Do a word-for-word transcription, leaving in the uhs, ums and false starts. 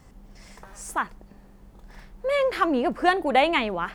สัตว์แม่งทำนี้กับเพื่อนกูได้ไงวะ